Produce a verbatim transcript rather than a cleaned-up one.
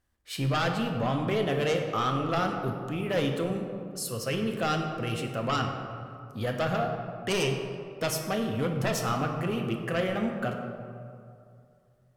शिवाजी बाम्बे-नगरे आङ्ग्लान् उत्पीडयितुं स्वसैनिकान् प्रेषितवान्, यतः ते तस्मै युद्धसामग्रीविक्रयणं कर्